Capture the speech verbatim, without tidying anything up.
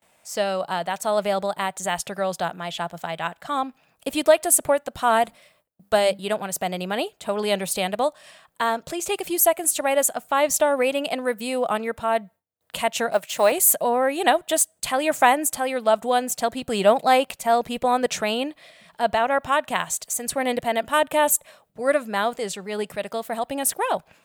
So uh, that's all available at disaster girls dot my shopify dot com. If you'd like to support the pod, but you don't want to spend any money, totally understandable, um, please take a few seconds to write us a five-star rating and review on your pod catcher of choice, or, you know, just tell your friends, tell your loved ones, tell people you don't like, tell people on the train about our podcast. Since we're an independent podcast, word of mouth is really critical for helping us grow.